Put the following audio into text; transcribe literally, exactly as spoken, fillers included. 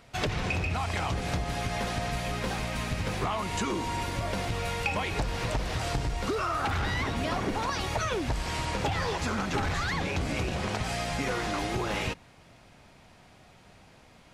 Knockout. Round two. Fight. No point. Don't underestimate me. You're in the way.